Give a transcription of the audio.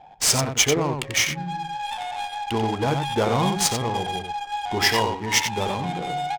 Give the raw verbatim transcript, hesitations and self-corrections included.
سر چرا کشی؟ دولت در آن سرا و گشایش در آن در.